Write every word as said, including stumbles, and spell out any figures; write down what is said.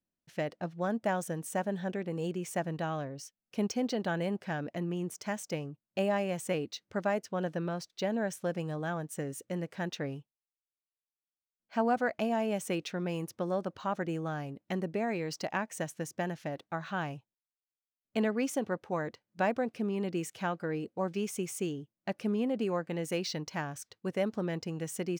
benefit of one thousand seven hundred eighty-seven dollars, contingent on income and means testing. A I S H provides one of the most generous living allowances in the country. However, A I S H remains below the poverty line and the barriers to access this benefit are high. In a recent report, Vibrant Communities Calgary, or V C C, a community organization tasked with implementing the city's